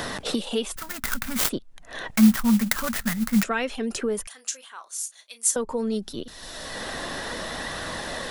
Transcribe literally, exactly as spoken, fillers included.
He hastily took his seat and told the coachman to drive him to his country house in Sokolniki.